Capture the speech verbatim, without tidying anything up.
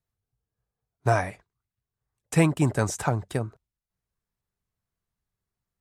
Nej, tänk inte ens tanken.